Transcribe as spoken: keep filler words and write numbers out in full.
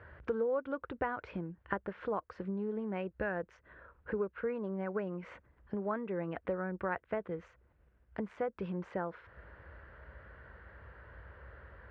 The Lord looked about him at the flocks of newly made birds, who were preening their wings and wondering at their own bright feathers, and said to himself,